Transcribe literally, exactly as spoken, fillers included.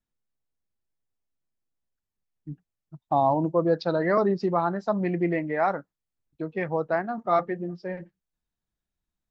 हाँ उनको भी अच्छा लगेगा और इसी बहाने सब मिल भी लेंगे यार, क्योंकि होता है ना काफी दिन से।